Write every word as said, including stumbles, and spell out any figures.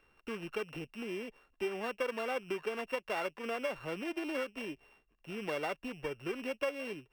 तू विकत घेतली तेव्हा तर मला दुकानाच्या कारकुनानं हमी दिली होती की मला ती बदलून घेता येईल.